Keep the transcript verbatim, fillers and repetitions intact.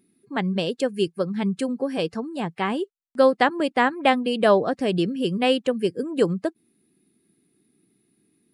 mạnh mẽ cho việc vận hành chung của hệ thống nhà cái. Go tám mươi tám đang đi đầu ở thời điểm hiện nay trong việc ứng dụng tất